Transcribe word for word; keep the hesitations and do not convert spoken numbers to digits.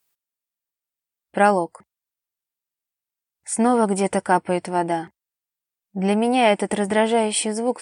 Пролог. Снова где-то капает вода. Для меня этот раздражающий звук